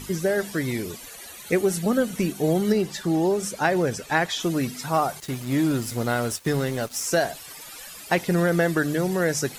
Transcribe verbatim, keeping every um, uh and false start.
is there for you. It was one of the only tools I was actually taught to use when I was feeling upset. I can remember numerous occasions